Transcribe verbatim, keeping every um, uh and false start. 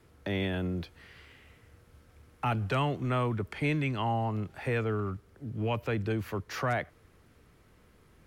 And I don't know, depending on, Heather, what they do for track